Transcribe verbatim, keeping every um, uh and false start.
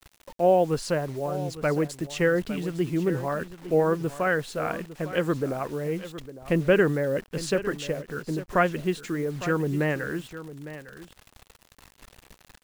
all the sad ones by which the charities of the human heart or of the fireside have ever been outraged can better merit a separate chapter in the private history of German manners